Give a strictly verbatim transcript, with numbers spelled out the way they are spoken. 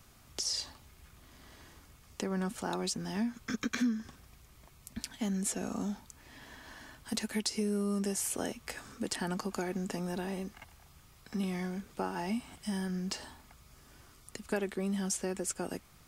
there were no flowers in there. And so I took her to this like botanical garden thing that I nearby, and they've got a greenhouse there that's got like